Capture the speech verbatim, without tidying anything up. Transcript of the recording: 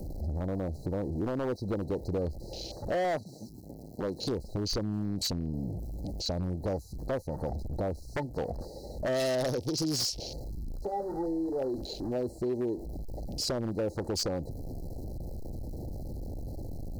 I don't know. You don't, you don't know what you're going to get today. Uh, like, here, here's some, some, some Garf, Garfunkel. Garfunkel. Uh, this is probably, like, my favorite Simon Garfunkel song.